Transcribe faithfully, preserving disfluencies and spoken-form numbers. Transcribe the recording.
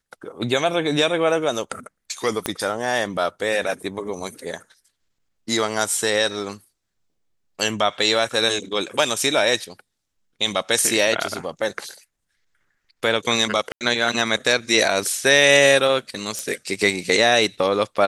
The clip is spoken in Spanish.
Yo me recu- yo recuerdo cuando, cuando ficharon a Mbappé, era tipo como que iban a hacer, Mbappé iba a hacer el gol. Bueno, sí lo ha hecho. Mbappé Sí, sí ha hecho su claro. papel. Pero con Mbappé no iban a meter diez a cero, que no sé qué, que, que, que ya, y todos los partidos.